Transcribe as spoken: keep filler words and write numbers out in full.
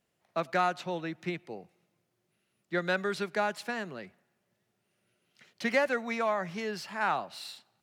of God's holy people. You're members of God's family. Together we are his house.